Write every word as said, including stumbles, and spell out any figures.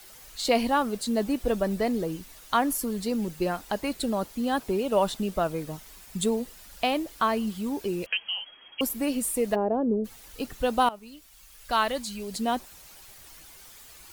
ਸ਼ਹਿਰਾਂ ਵਿੱਚ ਨਦੀ ਪ੍ਰਬੰਧਨ ਲਈ ਅਣਸੁਲਝੇ ਮੁੱਦਿਆਂ ਅਤੇ ਚੁਣੌਤੀਆਂ ਤੇ ਰੌਸ਼ਨੀ ਪਾਵੇਗਾ, ਜੋ ਐੱਨ ਆਈ ਯੂ ਏ ਉਸ ਦੇ ਹਿੱਸੇਦਾਰਾਂ ਨੂੰ ਇੱਕ ਪ੍ਰਭਾਵੀ ਕਾਰਜ ਯੋਜਨਾ